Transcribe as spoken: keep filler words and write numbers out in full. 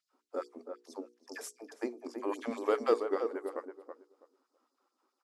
äh, zum Testen trinken. Zum November sogar.